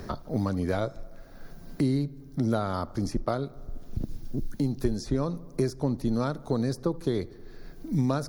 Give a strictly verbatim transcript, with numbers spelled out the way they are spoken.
humanidad, y la principal intención es continuar con esto que más